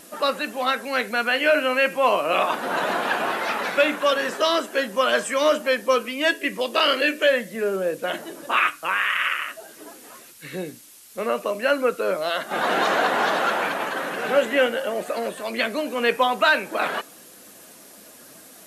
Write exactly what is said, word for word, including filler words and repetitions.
Passer pour un con avec ma bagnole, j'en ai pas, alors. Je paye pas d'essence, je paye pas d'assurance, je paye pas de vignette, puis pourtant j'en ai fait les kilomètres, hein. On entend bien le moteur, hein. Moi je dis, on, on, on se rend bien compte qu'on n'est pas en panne, quoi.